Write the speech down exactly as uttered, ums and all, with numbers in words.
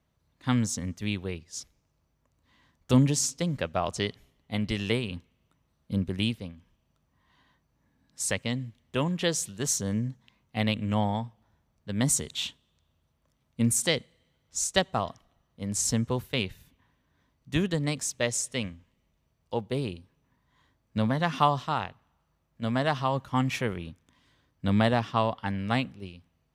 comes in three ways. Don't just think about it and delay in believing. Second, don't just listen and ignore the message. Instead, step out in simple faith. Do the next best thing. Obey. No matter how hard, no matter how contrary, no matter how unlikely